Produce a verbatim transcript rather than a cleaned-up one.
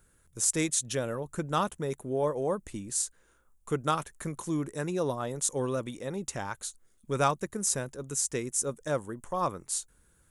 The States General could not make war or peace, could not conclude any alliance or levy any tax, without the consent of the states of every province.